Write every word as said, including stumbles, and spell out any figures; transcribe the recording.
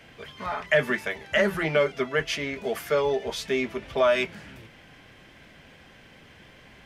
Wow. Everything. Every note that Richie or Phil or Steve would play,